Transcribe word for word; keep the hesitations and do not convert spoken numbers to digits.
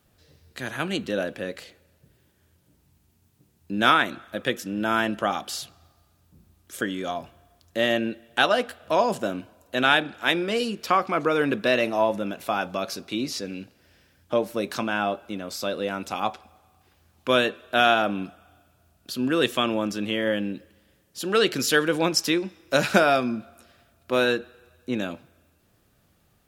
God, how many did I pick? Nine. I picked nine props for you all. And I like all of them. And I I may talk my brother into betting all of them at five bucks a piece and hopefully come out, you know, slightly on top. But um, some really fun ones in here and some really conservative ones too. um, but, you know,